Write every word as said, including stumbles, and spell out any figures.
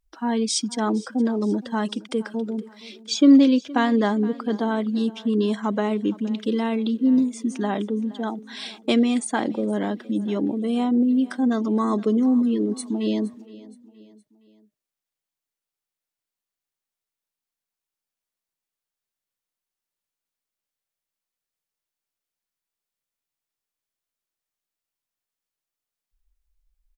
paylaşacağım. Kanalımı takipte kalın. Şimdilik benden bu kadar. Yepyeni haber ve bilgilerle yine sizlerle olacağım. Emeğe saygı olarak videomu beğenmeyi, kanalıma abone olmayı unutmayın.